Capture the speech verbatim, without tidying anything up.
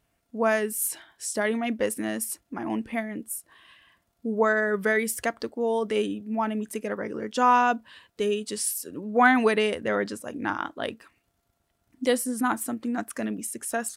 was starting my business, my own parents were very skeptical. They wanted me to get a regular job. They just weren't with it. They were just like, nah, like, this is not something that's going to be successful